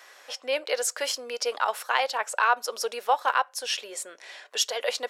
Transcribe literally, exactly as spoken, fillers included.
Nehmt ihr das Küchenmeeting auch freitags abends, um so die Woche abzuschließen. Bestellt euch eine